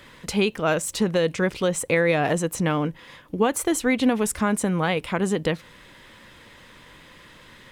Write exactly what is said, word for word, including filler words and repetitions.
Take us to the Driftless area, as it's known. What's this region of Wisconsin like? How does it differ?